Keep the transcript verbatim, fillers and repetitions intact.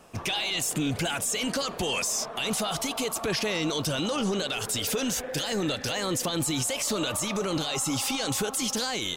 Geilsten Platz in Cottbus. Einfach Tickets bestellen unter null achtzig fünf, drei drei zwei, sechs sieben drei, vier vier drei.